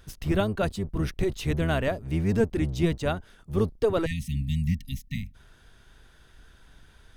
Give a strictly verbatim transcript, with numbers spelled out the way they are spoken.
स्थिरांकाची पृष्ठे छेदणाऱ्या विविध त्रिज्येच्या वृत्तवलयासंबंधित असते.